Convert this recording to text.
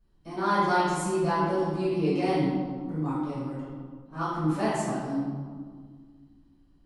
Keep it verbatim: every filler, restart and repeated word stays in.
And I'd like to see that little beauty again, remarked Edward. I'll confess, Evelyn,